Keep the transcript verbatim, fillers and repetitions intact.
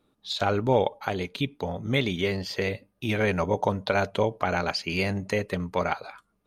Salvó al equipo melillense y renovó contrato para la siguiente temporada.